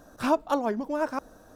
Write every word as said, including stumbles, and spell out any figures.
ครับอร่อยมากๆครับ